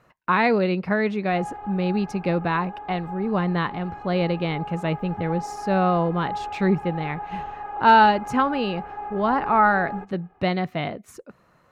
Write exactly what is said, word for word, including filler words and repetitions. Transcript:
I would encourage you guys maybe to go back and rewind that and play it again, because I think there was so much truth in there. Uh, tell me, what are the benefits